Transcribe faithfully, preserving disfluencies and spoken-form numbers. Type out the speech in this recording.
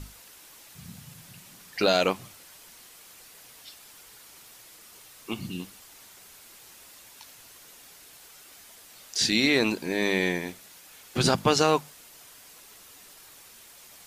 Claro. Ujú. Sí, en- eh, pues ha pasado.